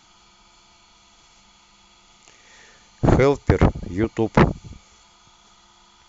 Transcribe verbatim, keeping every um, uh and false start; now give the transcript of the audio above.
хелпер ютуб